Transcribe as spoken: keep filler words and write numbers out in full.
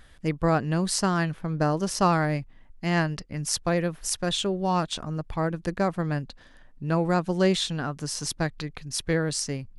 They brought no sign from Baldassare, and, in spite of special watch on the part of the government, no revelation of the suspected conspiracy.